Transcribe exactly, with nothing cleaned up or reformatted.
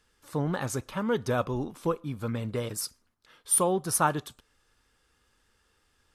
film as a camera double for Eva Mendes. Saul decided to